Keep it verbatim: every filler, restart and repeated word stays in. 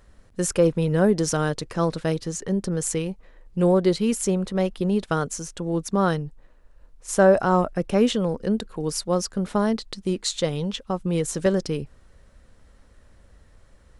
This gave me no desire to cultivate his intimacy, nor did he seem to make any advances towards mine, so our occasional intercourse was confined to the exchange of mere civility.